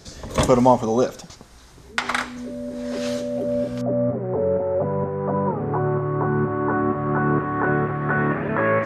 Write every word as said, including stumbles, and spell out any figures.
and put them on for the lift.